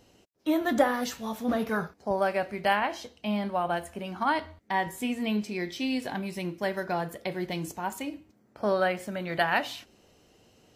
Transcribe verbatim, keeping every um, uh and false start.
in the Dash waffle maker. Plug up your Dash, and while that's getting hot, add seasoning to your cheese. I'm using Flavor God's Everything Spicy. Place them in your Dash.